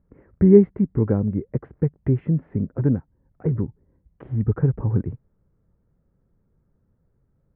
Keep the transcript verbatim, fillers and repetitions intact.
P H D ꯄ꯭ꯔꯣꯒ꯭ꯔꯥꯝꯒꯤ ꯑꯦꯛꯁꯄꯦꯛꯇꯦꯁꯟꯁꯤꯡ ꯑꯗꯨꯅ ꯑꯩꯕꯨ ꯀꯤꯕ ꯈꯔ ꯐꯥꯎꯍꯜꯂꯤ꯫